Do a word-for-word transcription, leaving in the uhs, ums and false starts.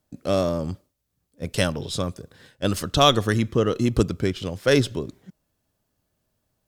um, and candles or something. And the photographer, he put a, he put the pictures on Facebook.